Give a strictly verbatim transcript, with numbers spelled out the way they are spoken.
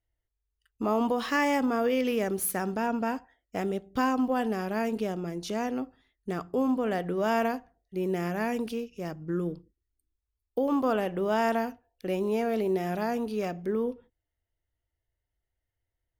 Maumbo haya mawili ya msambamba yamepambwa na rangi ya manjano na umbo la duara lina rangi ya bluu. Umbo la duara lenyewe lina rangi ya bluu